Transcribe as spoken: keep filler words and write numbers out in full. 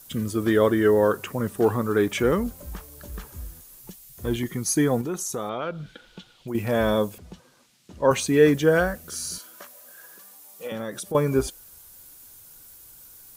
of the AudioArt twenty-four hundred H O. As you can see on this side, we have R C A jacks, and I explained this